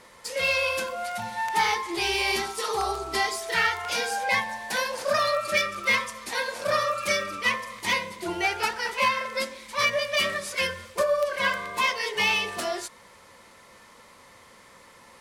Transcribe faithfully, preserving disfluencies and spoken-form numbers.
Sneeuw, het ligt zo op de straat is net een groot wit bed, een groot wit bed. En toen wij wakker werden, hebben wij geschreeuwd, hoera, hebben wij geschreeuwd.